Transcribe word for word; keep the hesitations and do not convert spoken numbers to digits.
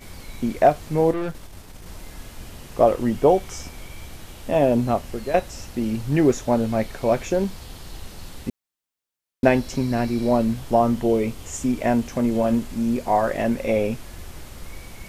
E F motor. Got it rebuilt. And not forget the newest one in my collection, the nineteen ninety-one Lawn Boy C M twenty-one E R M A